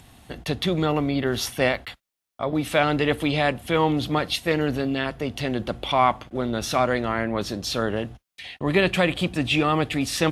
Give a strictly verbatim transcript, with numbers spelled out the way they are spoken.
to two millimeters thick. Uh, we found that if we had films much thinner than that, they tended to pop when the soldering iron was inserted. And we're going to try to keep the geometry simple.